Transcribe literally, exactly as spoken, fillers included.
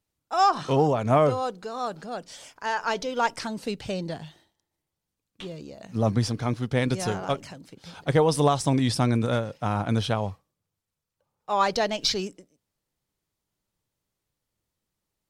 Oh, oh, I know. God, God, God. Uh, I do like Kung Fu Panda. Yeah, yeah. Love me some Kung Fu Panda yeah, too. I like oh, Kung Fu Panda. Okay, what was the last song that you sung in the uh, in the shower? Oh, I don't actually.